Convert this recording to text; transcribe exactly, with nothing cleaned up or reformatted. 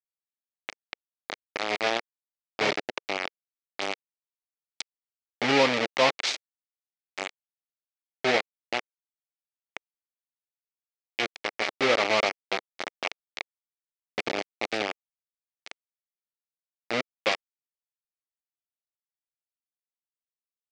Mulla on niinku kaksi huonetta. Pyörävarat. Mutta